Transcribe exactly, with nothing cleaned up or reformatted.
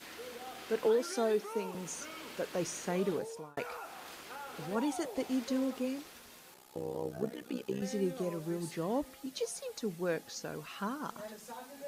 but also things that they say to us, like, what is it that you do again? Or wouldn't it be easy to get a real job? You just seem to work so hard.